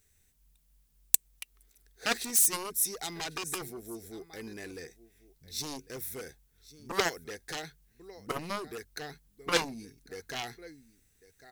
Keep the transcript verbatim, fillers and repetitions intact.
Xexi si ŋuti amadede vovovo ene le, dzĩ eve, blɔ ɖeka, gbemu ɖeka kple ɣi ɖeka.